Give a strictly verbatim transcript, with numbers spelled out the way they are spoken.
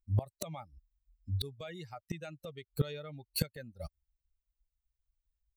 ବର୍ତ୍ତମାନ ଦୁବାଇ ହାତୀଦାନ୍ତ ବିକ୍ରୟର ମୁଖ୍ୟ କେନ୍ଦ୍ର।